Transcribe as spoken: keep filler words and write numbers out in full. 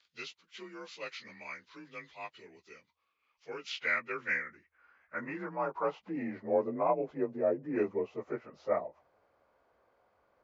This peculiar affliction of mine proved unpopular with them, for it stabbed their vanity, and neither my prestige nor the novelty of the ideas was sufficient salve.